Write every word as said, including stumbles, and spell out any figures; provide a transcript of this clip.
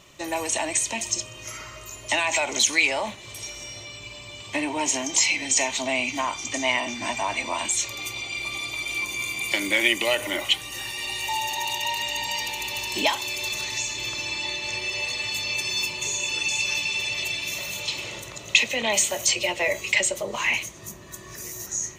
And that was unexpected. And I thought it was real. But it wasn't. He was definitely not the man I thought he was. And then he blackmailed. Yep. Tripp and I slept together because of a lie.